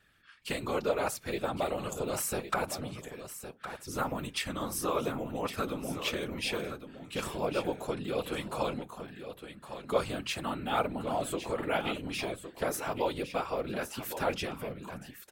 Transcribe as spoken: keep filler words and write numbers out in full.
که انگار داره از پیغمبران خدا سبقت میگیره. زمانی چنان ظالم و مرتد و منکر میشه که خالق و کلیات و انکار میکنه. گاهی هم چنان نرم و نازک و رقیق میشه که از هوای بهار لطیفتر جلوه میکنه.